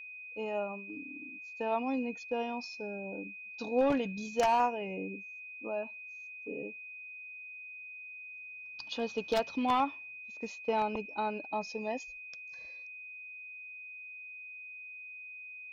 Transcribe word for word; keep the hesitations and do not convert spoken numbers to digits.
Et euh, c'était vraiment une expérience euh, drôle et bizarre et ouais, c'était. Je suis restée quatre mois parce que c'était un, un, un semestre.